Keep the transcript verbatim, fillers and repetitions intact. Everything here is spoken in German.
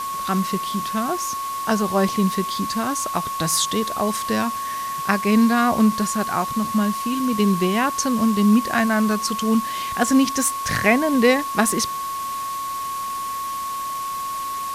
Programm für Kitas, also Reuchlin für Kitas, auch das steht auf der Agenda und das hat auch nochmal viel mit den Werten und dem Miteinander zu tun. Also nicht das Trennende, was ist